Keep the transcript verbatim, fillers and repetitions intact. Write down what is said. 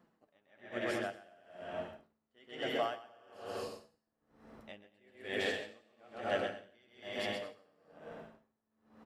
and everybody sat down, taking the five and the two fish to heaven.